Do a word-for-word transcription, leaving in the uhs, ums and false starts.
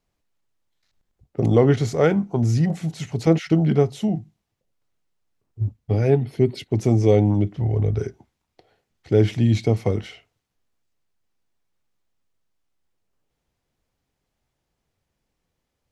Dann logge ich das ein und siebenundfünfzig Prozent stimmen dir dazu. Nein, vierzig Prozent sagen Mitbewohner daten. Vielleicht liege ich da falsch.